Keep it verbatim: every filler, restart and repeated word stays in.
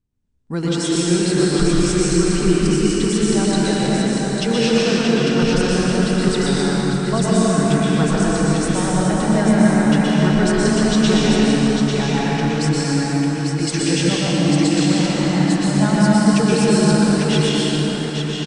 Religious leaders were previously refused to sit down together. Jewish clergy represented Israel, Muslim clergy represented Islam, and American clergy represented Christianity and Jerusalem. These traditional enemies to the West pronounced the Jerusalem